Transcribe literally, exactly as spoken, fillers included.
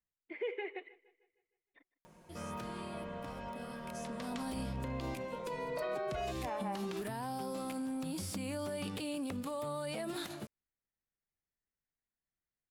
Брал он не силой и не боем.